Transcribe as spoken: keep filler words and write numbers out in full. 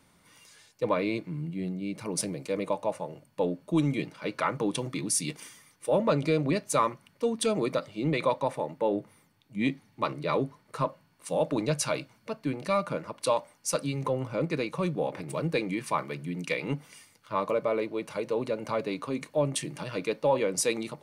一位唔願意透露姓名嘅美國國防部官員喺簡報中表示，訪問嘅每一站都將會凸顯美國國防部與盟友及伙伴一齊不斷加強合作，實現共享嘅地區和平穩定與繁榮願景。下個禮拜你會睇到印太地區安全體系嘅多樣性以及